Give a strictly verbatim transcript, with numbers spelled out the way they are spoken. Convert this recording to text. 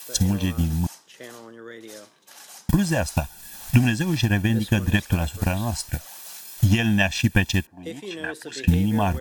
smulge din mână. Plus de asta, Dumnezeu își revendică dreptul asupra noastră. El ne-a și pecetuit și ne-a pus în inima